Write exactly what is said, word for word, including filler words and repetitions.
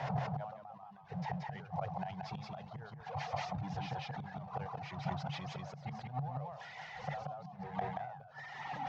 like nineteen, like you're a fucking piece of shit. Clearly, she's she's she's a few more.